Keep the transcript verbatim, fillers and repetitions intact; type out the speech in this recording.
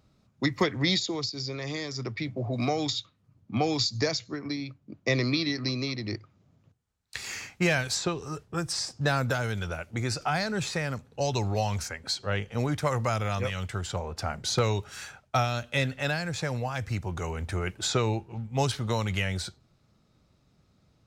We put resources in the hands of the people who most, most desperately and immediately needed it. Yeah, so let's now dive into that, because I understand all the wrong things, right? And we talk about it on yep. the Young Turks all the time. So, uh, and and I understand why people go into it. So most people go into gangs